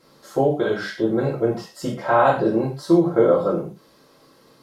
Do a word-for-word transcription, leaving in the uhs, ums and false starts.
Vogelstimmen und Zikaden zuhören.